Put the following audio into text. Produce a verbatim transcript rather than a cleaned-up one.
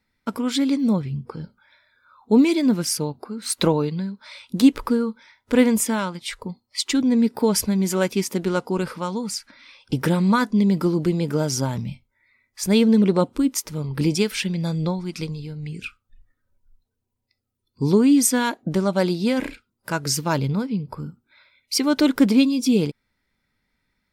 окружили новенькую, умеренно высокую, стройную, гибкую провинциалочку с чудными космами золотисто-белокурых волос и громадными голубыми глазами, с наивным любопытством, глядевшими на новый для нее мир. Луиза де Лавальер, как звали новенькую, всего только две недели